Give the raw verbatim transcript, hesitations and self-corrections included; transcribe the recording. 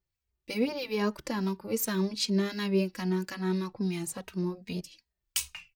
Bibiri byakutaano kubisaamu kinaana byenkanankana amakumi asatu mu bbiri.